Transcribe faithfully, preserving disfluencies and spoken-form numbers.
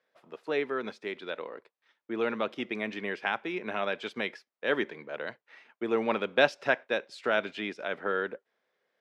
the flavor and the stage of that org. We learn about keeping engineers happy and how that just makes everything better. We learn one of the best tech debt strategies I've heard.